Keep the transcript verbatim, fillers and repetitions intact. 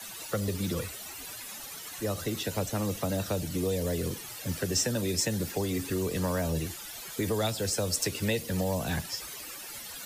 from the Vidoy. And for the sin that we have sinned before you through immorality, we've aroused ourselves to commit immoral acts.